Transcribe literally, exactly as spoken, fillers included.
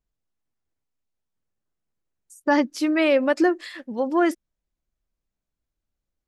सच में मतलब वो वो